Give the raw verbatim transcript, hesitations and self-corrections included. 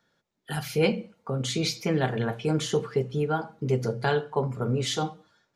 La fe consiste en la relación subjetiva de total compromiso